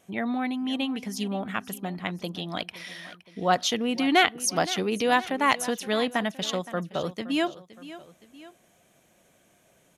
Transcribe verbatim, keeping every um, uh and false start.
your morning meeting because you won't have to spend time thinking like, what should we do next? What should we do after that? So it's really beneficial for both of you.